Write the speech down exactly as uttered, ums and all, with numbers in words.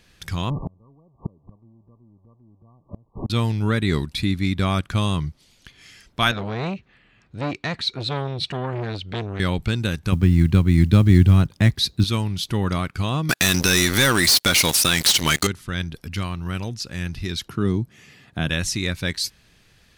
dot com, w w w dot x zone radio t v dot com. By the way, the X Zone store has been reopened at w w w dot x zone store dot com, and a very special thanks to my good friend John Reynolds and his crew at S E F X